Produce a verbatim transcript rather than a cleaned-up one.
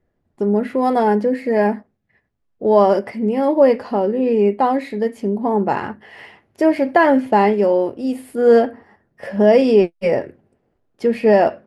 怎么说呢？就是我肯定会考虑当时的情况吧，就是但凡有一丝可以，就是